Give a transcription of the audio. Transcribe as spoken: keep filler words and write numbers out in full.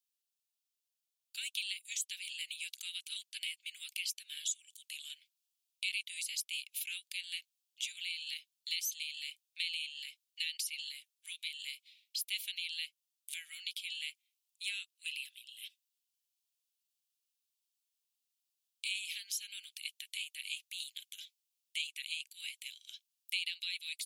Kaikille ystävilleni, jotka ovat auttaneet minua kestämään sulkutilan. Erityisesti Fraukelle, Julielle, Leslielle, Melille, Nancylle, Robille, Stefanille, Veronicille ja Williamille. Ei hän sanonut, että teitä ei piinata. Teitä ei koetella. Teidän vaivoiksi